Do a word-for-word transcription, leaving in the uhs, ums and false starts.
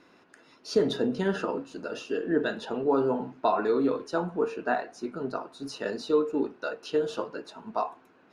现存天守指的是日本城国中保留有江户时代及更早之前修筑的天守的城堡。